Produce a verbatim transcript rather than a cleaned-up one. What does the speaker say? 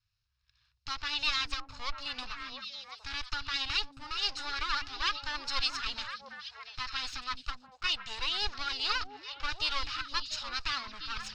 तपाईले आज खोप लिनुभयो तर तपाईलाई कुनै ज्वरो अथवा कमजोरी छैन। तपाईसँग पक्कै धेरै बलियो प्रतिरोधात्मक क्षमता हुनुपर्छ।